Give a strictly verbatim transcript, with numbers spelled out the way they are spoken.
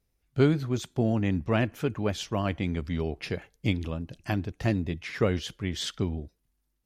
Booth was born in Bradford, West Riding of Yorkshire, England, and attended Shrewsbury School.